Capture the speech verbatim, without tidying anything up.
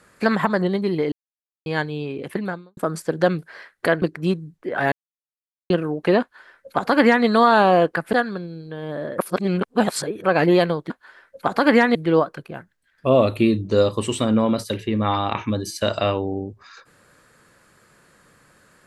افلام محمد هنيدي اللي يعني فيلم همام في امستردام كان جديد يعني وكده. فاعتقد يعني ان هو كان فعلا من افضل ان الواحد يتفرج عليه يعني وت- فاعتقد يعني ادي وقتك يعني. اه اكيد، خصوصا ان هو مثل فيه مع احمد السقا و...